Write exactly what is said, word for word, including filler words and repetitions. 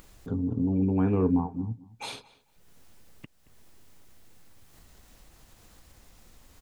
Então, não, não é normal, né?